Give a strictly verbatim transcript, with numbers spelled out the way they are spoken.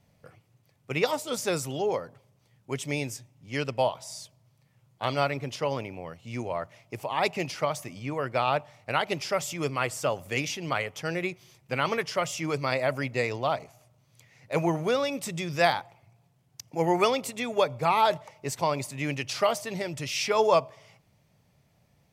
But he also says Lord, which means you're the boss. I'm not in control anymore. You are. If I can trust that you are God, and I can trust you with my salvation, my eternity, then I'm going to trust you with my everyday life. And we're willing to do that. Well, we're willing to do what God is calling us to do and to trust in him to show up